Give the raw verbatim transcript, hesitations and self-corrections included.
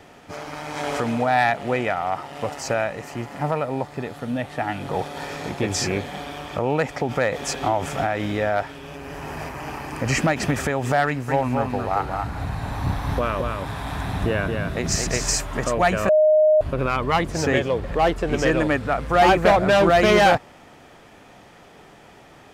from where we are, but uh, if you have a little look at it from this angle, it gives you a little bit of a... Uh, it just makes me feel very vulnerable. vulnerable that. Wow. Wow. Yeah. yeah. It's it's it's, it's oh way for. Look at that, right in the See, middle. Right in the middle. In the middle. That braver, I've got no braver. fear.